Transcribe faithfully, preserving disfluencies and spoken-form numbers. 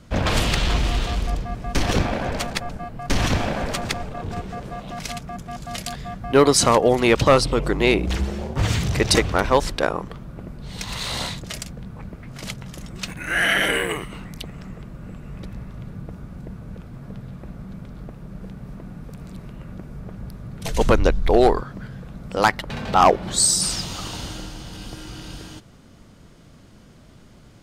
Notice how only a plasma grenade can take my health down. Open the door like a mouse.